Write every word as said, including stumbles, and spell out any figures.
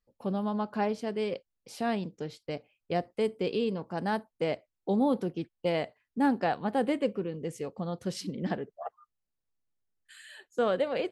このまま会社で社員としてやってっていいのかなって思う時ってなんかまた出てくるんですよ、この年になると。そうでもい